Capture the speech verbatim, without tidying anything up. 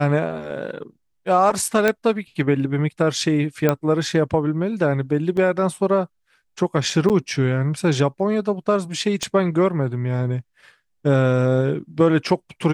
Hani e, ya arz talep tabii ki belli bir miktar şey fiyatları şey yapabilmeli de hani belli bir yerden sonra çok aşırı uçuyor yani. Mesela Japonya'da bu tarz bir şey hiç ben görmedim yani. Ee, Böyle çok